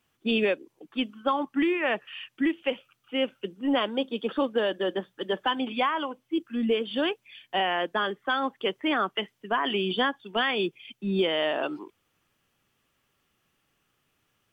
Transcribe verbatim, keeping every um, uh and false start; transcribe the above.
qui est, qui est disons, plus, plus festif, dynamique, il y a quelque chose de, de, de, de familial aussi, plus léger, euh, dans le sens que, tu sais, en festival, les gens, souvent, ils... ils euh,